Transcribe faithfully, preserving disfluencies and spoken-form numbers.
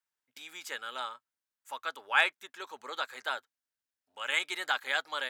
TV चॅनलां फकत वायट तितल्यो खबरो दाखयतात. बरेंय कितें दाखयात मरे.